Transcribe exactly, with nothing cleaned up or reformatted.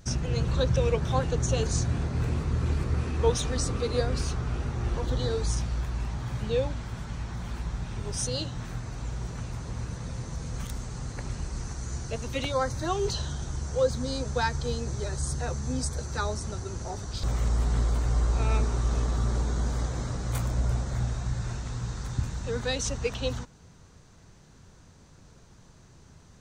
And then click the little part that says most recent videos or videos new. You will see that the video I filmed was me whacking, yes, at least a thousand of them off a tree. Um, everybody said they came from